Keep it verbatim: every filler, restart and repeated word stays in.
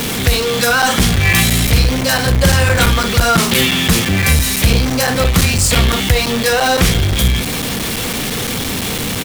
Finger, ain't got no dirt on my glove, ain't got no grease on my finger.